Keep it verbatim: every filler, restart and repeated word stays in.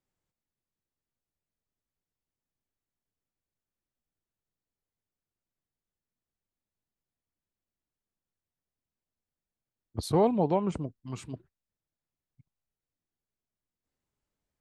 بس هو الموضوع مش م... مش م...